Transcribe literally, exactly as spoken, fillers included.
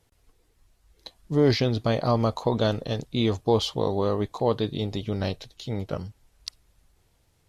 Versions by Alma Cogan and Eve Boswell were recorded in the United Kingdom.